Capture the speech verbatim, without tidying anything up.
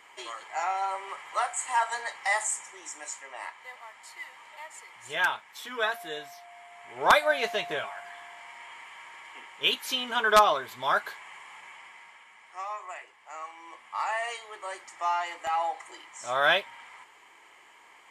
Um, let's have an S, please, Mister Matt. There are two S's. Yeah, two S's. Right where you think they are. eighteen hundred dollars, Mark. Alright, um, I would like to buy a vowel, please. Alright.